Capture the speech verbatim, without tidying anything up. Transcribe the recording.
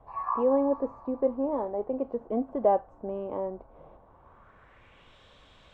dealing with the stupid hand. I think it just insta-depths me, and